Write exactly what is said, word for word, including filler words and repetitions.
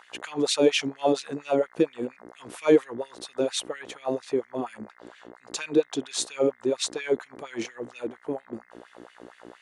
which conversation was, in their opinion, unfavourable to the spirituality of mind, and tended to disturb the austere composure of their deportment.